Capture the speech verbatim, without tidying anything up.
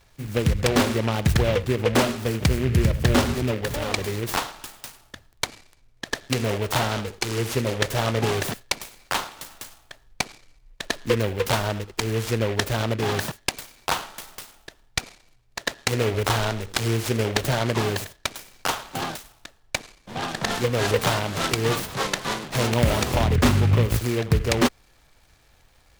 they adore, you might as well give them what they came here for. You know what time it is. You know what time it is, you know what time it is. You know what time it is, you know what time it is. You know what time it is, you know what time it is. You know what time it is. Hang on, party people, cause here we go.